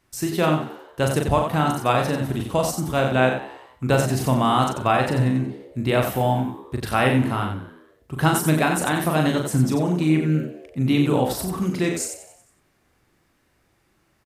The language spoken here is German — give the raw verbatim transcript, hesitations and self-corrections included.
sicher, dass der Podcast weiterhin für dich kostenfrei bleibt und dass ich das Format weiterhin in der Form betreiben kann. Du kannst mir ganz einfach eine Rezension geben, indem du auf Suchen klickst